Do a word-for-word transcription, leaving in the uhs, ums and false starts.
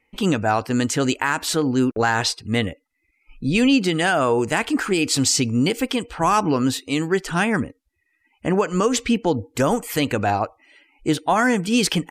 thinking about them until the absolute last minute. You need to know that can create some significant problems in retirement. And what most people don't think about is R M Ds can